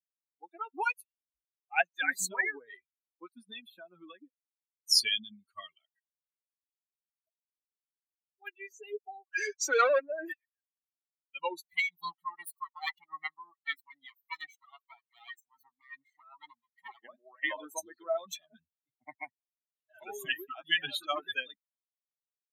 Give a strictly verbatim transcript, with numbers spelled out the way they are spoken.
Look it up. What? I, I swear. No way. What's his name? Shauna, who like it? Shannon Karlak. What'd you say, Paul? So, the most painful Curtis clip I can remember is when you finished off that guy's Lizard Man Sherman and the cat and more hammers on the ground. Oh, I finished off that. Like,